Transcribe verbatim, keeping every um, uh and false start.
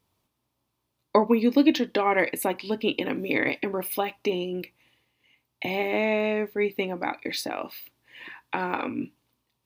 or when you look at your daughter, it's like looking in a mirror and reflecting everything about yourself. Um,